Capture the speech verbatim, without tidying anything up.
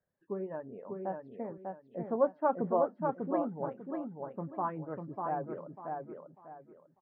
Great on you. Great That's on true. You. That's true. And so let's talk and about so let's talk the clean horse, clean horse from fine versus fabulous. Fabulous. Fabulous.